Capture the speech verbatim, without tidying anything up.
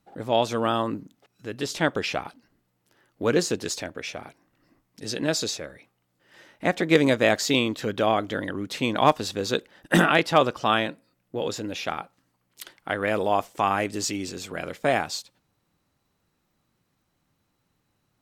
revolves around the distemper shot. What is a distemper shot? Is it necessary? After giving a vaccine to a dog during a routine office visit, I tell the client what was in the shot. I rattle off five diseases rather fast.